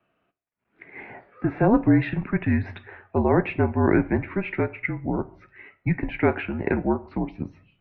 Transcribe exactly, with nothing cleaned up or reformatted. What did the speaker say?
The celebration produced a large number of infrastructure works, new construction, and work sources.